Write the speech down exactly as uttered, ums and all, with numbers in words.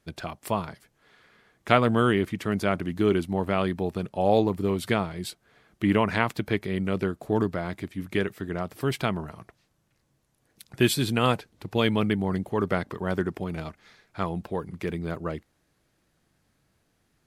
the top five. Kyler Murray, if he turns out to be good, is more valuable than all of those guys, but you don't have to pick another quarterback if you get it figured out the first time around. This is not to play Monday morning quarterback, but rather to point out how important getting that right